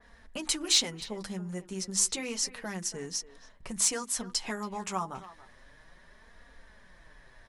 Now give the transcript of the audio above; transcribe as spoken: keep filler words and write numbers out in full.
Intuition told him that these mysterious occurrences concealed some terrible drama.